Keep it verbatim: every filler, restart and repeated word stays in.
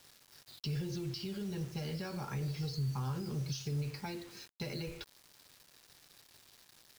Die resultierenden Felder beeinflussen Bahn und Geschwindigkeit der Elektronen.